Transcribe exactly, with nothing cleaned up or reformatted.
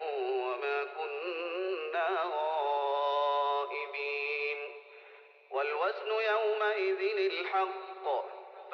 وما كنا غائبين والوزن يومئذ الحق